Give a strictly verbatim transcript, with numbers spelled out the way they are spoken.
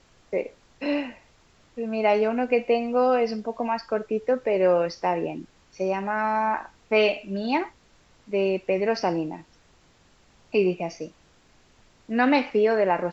Sí. Pues mira, yo uno que tengo es un poco más cortito, pero está bien. Se llama Fe Mía de Pedro Salinas y dice así: No me fío de la